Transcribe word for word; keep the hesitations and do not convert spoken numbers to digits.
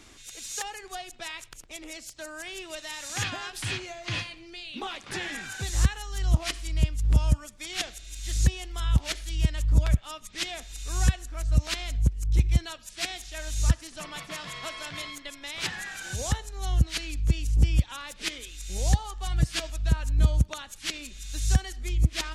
It started way back in history with that Rob and me. Mike D. Then had a little horsey named Paul Revere. Just me and my horsey and a quart of beer. We're riding across the land, kicking up sand. Sheriff's boxes on my tail cause I'm in demand. One lonely beastie I be. All by myself without nobody. The sun is beating down